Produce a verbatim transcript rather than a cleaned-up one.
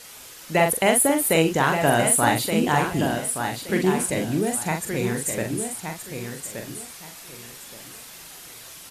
That's S S A dot gov slash V I P slash produced at U S taxpayer expense.